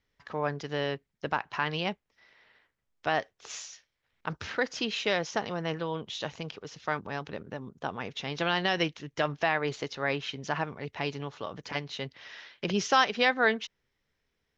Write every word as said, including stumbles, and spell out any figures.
or under the the back pannier. But I'm pretty sure, certainly when they launched, I think it was the front wheel, but it, then that might have changed. I mean, I know they've done various iterations. I haven't really paid an awful lot of attention. If you start, if you're ever interested